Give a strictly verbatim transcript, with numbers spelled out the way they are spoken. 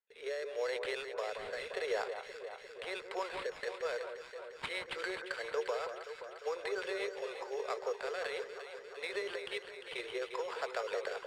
ᱮᱭᱟᱭ ᱢᱚᱬᱮ ᱜᱮᱞ ᱵᱟᱨ ᱥᱟᱹᱦᱤᱛ ᱨᱮᱭᱟᱜ ᱜᱮᱞ ᱯᱩᱱ ᱥᱮᱯᱴᱮᱢᱵᱚᱨ ᱡᱮᱡᱩᱨᱤᱨ ᱠᱷᱟᱱᱰᱳᱵᱟ ᱢᱚᱱᱫᱤᱨ ᱨᱮ ᱩᱱᱠᱩ ᱟᱠᱚ ᱛᱟᱞᱟᱨᱮ ᱱᱤᱨᱟᱹᱭ ᱞᱟᱹᱜᱤᱫ ᱠᱤᱨᱭᱟᱹ ᱠᱚ ᱦᱟᱛᱟᱣ ᱞᱮᱫᱟ।